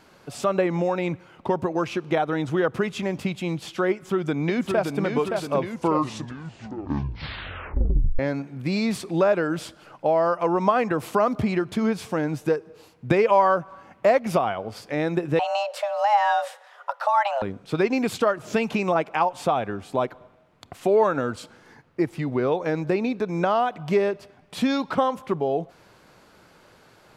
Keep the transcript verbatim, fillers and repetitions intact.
Sunday morning corporate worship gatherings. We are preaching and teaching straight through the New through Testament the New books Testament. of First. And these letters are a reminder from Peter to his friends that they are exiles and that they need to live accordingly. So they need to start thinking like outsiders, like foreigners, if you will, and they need to not get too comfortable